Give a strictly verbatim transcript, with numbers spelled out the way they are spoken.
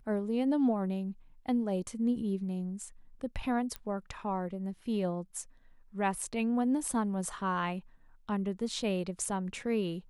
Early in the morning and late in the evenings, the parents worked hard in the fields, resting when the sun was high, under the shade of some tree,